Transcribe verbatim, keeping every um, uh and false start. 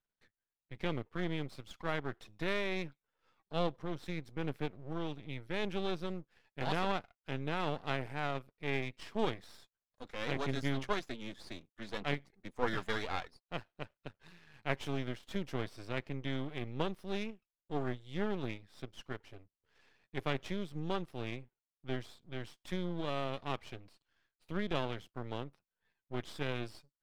Become a premium subscriber today. All proceeds benefit world evangelism. And awesome. now, I, and now I have a choice. Okay, I what is do, the choice that you see presented I, before your very eyes? Actually, there's two choices. I can do a monthly or a yearly subscription. If I choose monthly, there's there's two uh, options. three dollars per month, which says